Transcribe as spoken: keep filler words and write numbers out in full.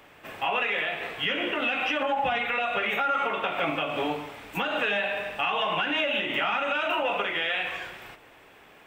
ಅವರಿಗೆ ಎಂಟು ಲಕ್ಷ ರೂಪಾಯಿಗಳ ಪರಿಹಾರ ಕೊಡ್ತಕ್ಕಂಥದ್ದು, ಮತ್ತೆ ಅವ ಮನೆಯಲ್ಲಿ ಯಾರಿಗಾದ್ರೂ ಒಬ್ಬರಿಗೆ